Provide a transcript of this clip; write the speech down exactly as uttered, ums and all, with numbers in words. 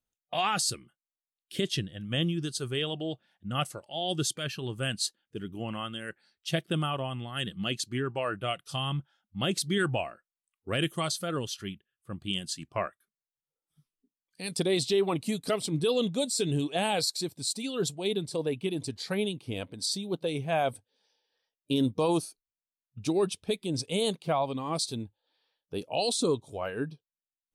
awesome kitchen and menu that's available, not for all the special events that are going on there. Check them out online at mikes beer bar dot com. Mike's Beer Bar, right across Federal Street from P N C Park. And today's J one Q comes from Dylan Goodson, who asks if the Steelers wait until they get into training camp and see what they have in both George Pickens and Calvin Austin. They also acquired